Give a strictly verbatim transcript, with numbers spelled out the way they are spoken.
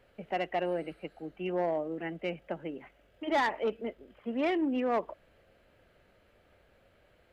estar a cargo del Ejecutivo durante estos días. Mira, eh, si bien digo...